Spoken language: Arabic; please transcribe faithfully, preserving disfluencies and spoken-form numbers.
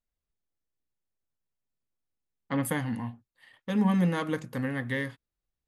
أنا فاهم أه. المهم إن أقابلك التمرينة الجاية.